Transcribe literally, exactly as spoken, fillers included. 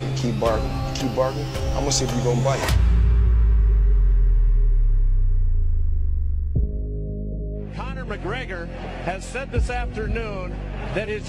Keep barking, keep barking. I'm gonna see if you gonna bite. Conor McGregor has said this afternoon that his